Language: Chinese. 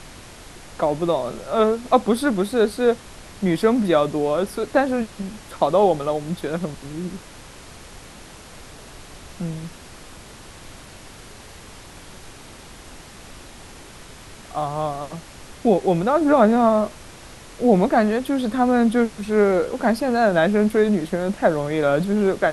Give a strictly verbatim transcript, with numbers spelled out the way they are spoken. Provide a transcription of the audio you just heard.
搞不懂。呃，啊，不是不是，是女生比较多，所以但是吵到我们了，我们觉得很无语。嗯。啊，我我们当时好像，我们感觉就是他们就是，我感觉现在的男生追女生太容易了，就是感